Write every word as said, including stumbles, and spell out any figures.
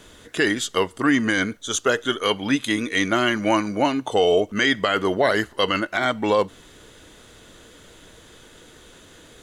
Case of three men suspected of leaking a nine one one call made by the wife of an Ablub